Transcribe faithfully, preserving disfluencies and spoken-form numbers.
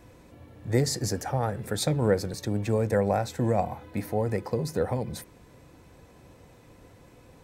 This is a time for summer residents to enjoy their last hurrah before they close their homes.